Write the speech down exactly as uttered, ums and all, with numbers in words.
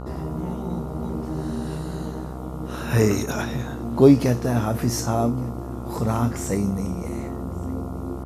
कोई कहता है हाफिज साहब खुराक सही नहीं है,